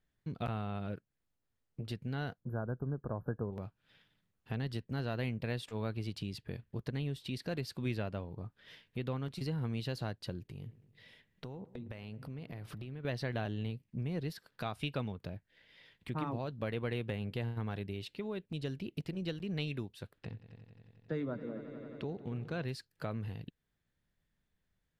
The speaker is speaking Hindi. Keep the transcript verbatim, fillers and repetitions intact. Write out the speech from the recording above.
आ, जितना ज़्यादा तुम्हें प्रॉफिट होगा, है ना, जितना ज़्यादा इंटरेस्ट होगा किसी चीज़ पे, उतना ही उस चीज़ का रिस्क भी ज़्यादा होगा। ये दोनों चीज़ें हमेशा साथ चलती हैं। तो बैंक में एफडी में पैसा डालने में रिस्क काफ़ी कम होता है, क्योंकि हाँ। बहुत बड़े बड़े बैंक हैं हमारे देश के, वो इतनी जल्दी इतनी जल्दी नहीं डूब सकते हैं। सही बात है भाई। तो उनका रिस्क कम है।